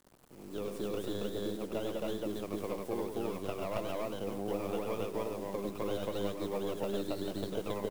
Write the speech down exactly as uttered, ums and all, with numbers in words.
Yo siempre que yo playa por ahí también me solo fuego, fuego, carnaval, carnaval, buenos recuerdos con mis colegas aquí, por allá, por allá,